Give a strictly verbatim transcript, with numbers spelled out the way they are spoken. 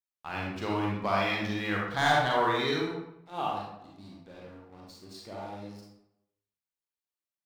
I am joined by Engineer Pat. How are you? Ah, it'd be better once this guy is